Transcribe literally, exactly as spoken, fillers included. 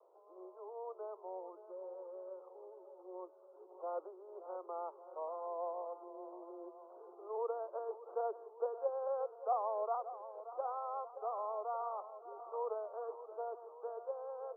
میون موج خون شبیه مهتابی نور عشقت به دل دارم شب دارم نور عشقت به دل